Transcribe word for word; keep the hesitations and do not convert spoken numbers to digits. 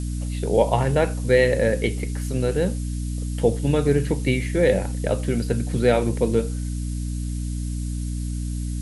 İşte o ahlak ve e, etik kısımları topluma göre çok değişiyor ya. Ya atıyorum mesela bir Kuzey Avrupalı